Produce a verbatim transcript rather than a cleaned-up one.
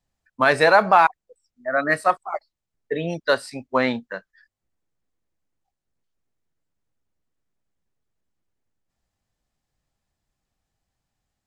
Mas era baixo, assim, era nessa faixa, trinta, cinquenta.